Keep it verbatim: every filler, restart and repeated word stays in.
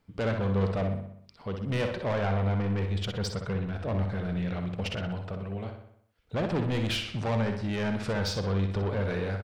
belegondoltam, hogy miért ajánlanám én mégiscsak ezt a könyvet, annak ellenére, amit most elmondtam róla. Lehet, hogy mégis van egy ilyen felszabadító ereje